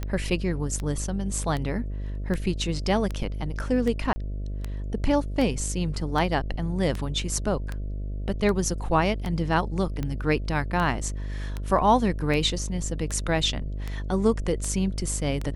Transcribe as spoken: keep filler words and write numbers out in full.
Her figure was lissom and slender, her features delicate and clearly cut. The pale face seemed to light up and live when she spoke, but there was a quiet and devout look in the great dark eyes, for all their graciousness of expression, a look that seemed to say that